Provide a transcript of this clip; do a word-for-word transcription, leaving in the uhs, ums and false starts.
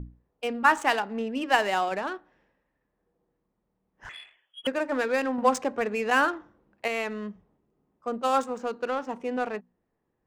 en base a la, mi vida de ahora, yo creo que me veo en un bosque perdida, em, con todos vosotros, haciendo re-